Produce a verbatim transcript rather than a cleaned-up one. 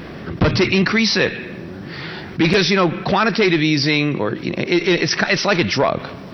but to increase it. Because, you know, quantitative easing, or you know, it, it's, it's like a drug.